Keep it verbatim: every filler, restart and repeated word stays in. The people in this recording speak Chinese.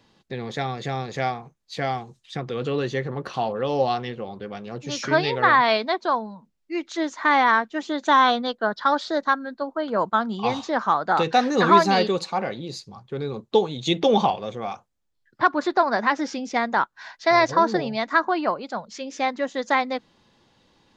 那种像像像像像德州的一些什么烤肉啊那种，对吧？你要去你可以熏那个肉。买那种预制菜啊，就是在那个超市，他们都会有帮你腌制好对，的。但那种预制菜然后你就差点意思嘛，就那种冻已经冻好了是吧？它不是冻的，它是新鲜的。现在超市里哦面它会有一种新鲜，就是在那